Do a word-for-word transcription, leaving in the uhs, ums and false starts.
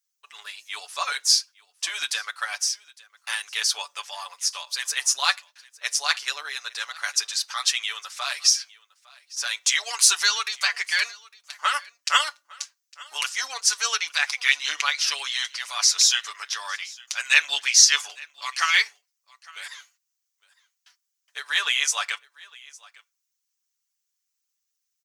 your votes to the Democrats, and guess what? The violence stops. It's it's like it's like Hillary and the Democrats are just punching you in the face, saying, "Do you want civility back again? Huh? Huh? Well, if you want civility back again, you make sure you give us a supermajority, and then we'll be civil, okay?" It really is like a. It really is like a.